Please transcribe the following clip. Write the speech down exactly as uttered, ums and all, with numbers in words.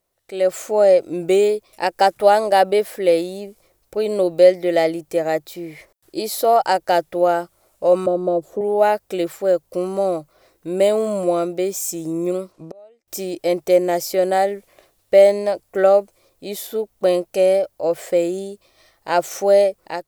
Clefouet Mbe akatoa Ngabe Fleury, prix Nobel de la littérature. Iso akatoa Omamaflua Clefouet Koumon, Meun Mwambe Signon, Bolti International Pen Club, Isu Kpenke Ofei Afoué